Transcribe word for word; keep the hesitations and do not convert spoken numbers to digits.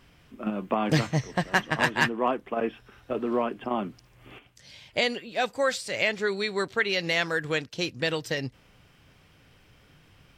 uh, biographical sense. I was in the right place at the right time. And, of course, Andrew, we were pretty enamored when Kate Middleton